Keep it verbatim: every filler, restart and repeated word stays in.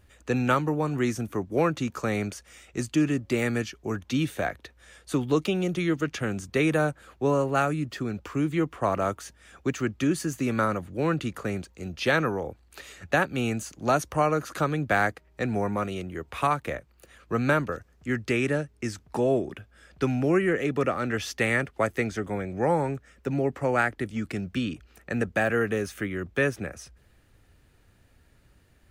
The number one reason for warranty claims is due to damage or defect. So looking into your returns data will allow you to improve your products, which reduces the amount of warranty claims in general. That means less products coming back and more money in your pocket. Remember, your data is gold. The more you're able to understand why things are going wrong, the more proactive you can be, and the better it is for your business.